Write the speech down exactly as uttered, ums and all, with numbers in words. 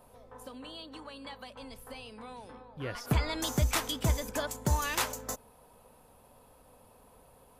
So me and you ain't never in the same room. Yes. Telling me the cookie cause it's good form.